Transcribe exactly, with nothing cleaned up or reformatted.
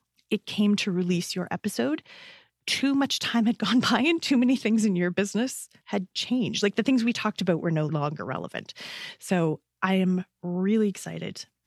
it came to release your episode, too much time had gone by and too many things in your business had changed. Like the things we talked about were no longer relevant. So I am really excited